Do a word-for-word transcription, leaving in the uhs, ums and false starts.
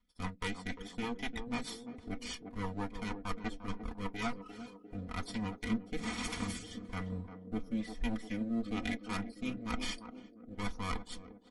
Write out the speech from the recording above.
some basic seal techniques which we're working on this area. As an apprentice, um, with these things you usually can't see much without